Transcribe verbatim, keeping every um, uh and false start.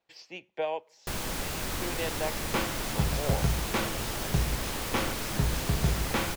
seatbelts. Tune in next week for more.